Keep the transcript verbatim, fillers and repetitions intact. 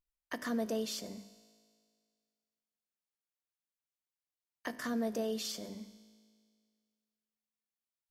accommodation, accommodation,